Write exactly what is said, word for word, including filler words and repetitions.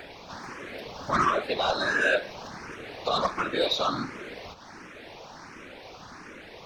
Al final, eh, todos los partidos son